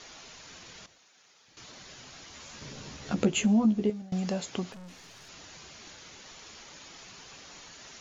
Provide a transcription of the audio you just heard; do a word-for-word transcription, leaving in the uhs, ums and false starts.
А почему он временно недоступен?